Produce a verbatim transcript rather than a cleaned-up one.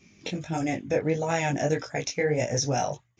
component, but rely on other criteria as well.